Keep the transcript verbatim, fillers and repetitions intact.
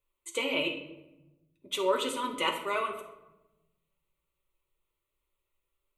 Stay. George is on death row and